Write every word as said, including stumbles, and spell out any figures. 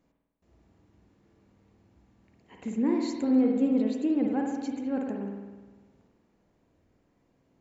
а ты знаешь что у меня день рождения двадцать четвёртого